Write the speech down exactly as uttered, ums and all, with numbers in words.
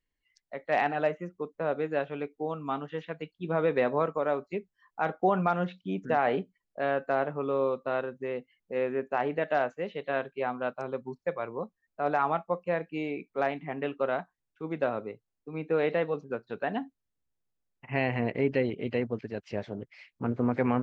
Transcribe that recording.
একটা অ্যানালাইসিস করতে হবে যে আসলে কোন মানুষের সাথে কিভাবে ব্যবহার করা উচিত, আর কোন মানুষ কি হুম, চাই, আহ, তার হলো তার যে আহ, যে চাহিদাটা আছে সেটা আর কি আমরা তাহলে বুঝতে পারবো। তাহলে আমার পক্ষে আর কি ক্লায়েন্ট হ্যান্ডেল করা সুবিধা হবে। তুমি তো এটাই বলতে চাচ্ছো, তাই না? হ্যাঁ হ্যাঁ, এইটাই এইটাই বলতে চাচ্ছি আসলে। মানে তোমাকে